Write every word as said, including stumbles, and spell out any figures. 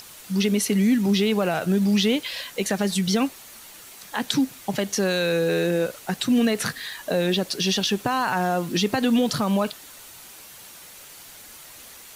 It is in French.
bouger mes cellules, bouger, voilà, me bouger et que ça fasse du bien à tout, en fait, euh, à tout mon être. Euh, je cherche pas à, j'ai pas de montre, hein, moi.